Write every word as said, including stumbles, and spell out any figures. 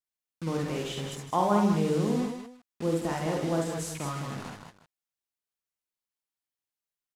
motivations. All I knew was that it wasn't strong enough.